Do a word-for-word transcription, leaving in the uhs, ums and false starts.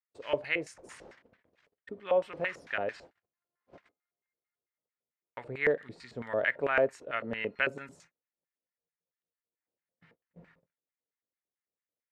of haste. Two gloves of haste, guys. Over here we see some more acolytes, I mean peasants.